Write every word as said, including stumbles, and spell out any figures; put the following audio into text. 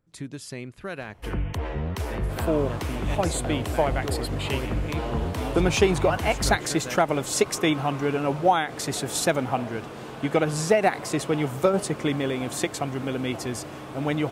to the same threat actor. For high-speed five-axis machine. The machine's got an x-axis travel of sixteen hundred and a y-axis of seven hundred. You've got a z-axis when you're vertically milling of six hundred millimeters, and when you're